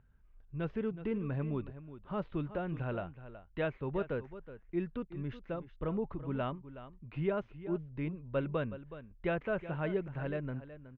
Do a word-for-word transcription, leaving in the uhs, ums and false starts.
नसीरुद्दीन महमूद हा सुलतान झाला, त्यासोबतच इल्तुतमिशचा प्रमुख गुलाम घियास उद दीन बलबन त्याचा सहाय्यक झाल्यानंतर